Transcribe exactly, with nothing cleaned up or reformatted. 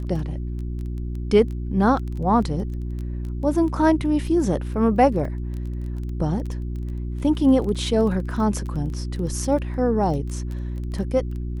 looked at it, did not want it, was inclined to refuse it from a beggar, but, thinking it would show her consequence to assert her rights, took it